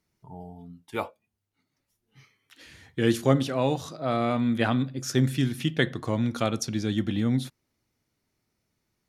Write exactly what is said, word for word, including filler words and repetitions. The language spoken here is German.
Und ja. Ja, ich freue mich auch. Ähm, wir haben extrem viel Feedback bekommen, gerade zu dieser Jubiläums-